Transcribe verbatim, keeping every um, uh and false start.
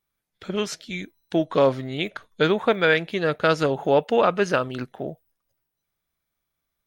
"Pruski pułkownik ruchem ręki nakazał chłopu, aby zamilkł."